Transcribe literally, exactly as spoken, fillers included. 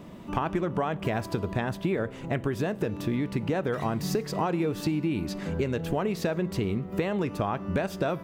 popular broadcasts of the past year and present them to you together on six audio C Ds in the twenty seventeen Family Talk Best of